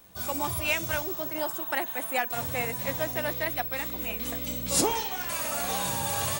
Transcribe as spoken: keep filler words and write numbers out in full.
Como siempre, un contenido súper especial para ustedes. Esto es Cero Estrés y apenas comienza.